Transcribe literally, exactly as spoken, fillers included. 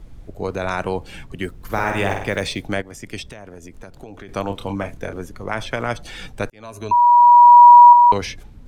oldaláról, hogy ők várják, keresik, megveszik és tervezik, tehát konkrétan otthon megtervezik a vásárlást. Tehát én azt gondolom,